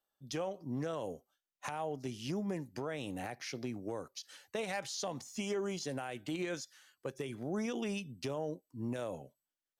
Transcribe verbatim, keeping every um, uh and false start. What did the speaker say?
don't know how the human brain actually works. They have some theories and ideas, but they really don't know